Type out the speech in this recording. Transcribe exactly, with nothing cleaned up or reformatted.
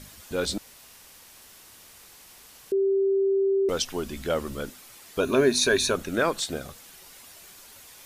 does not trustworthy government. But let me say something else now.